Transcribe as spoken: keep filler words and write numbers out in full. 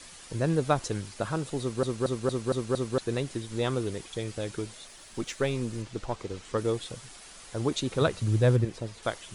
And then the Vatans, the handfuls of, of, of, of, of, of, of the natives of the Amazon exchanged their goods, which rained into the pocket of Fragoso, and which he collected with evident satisfaction.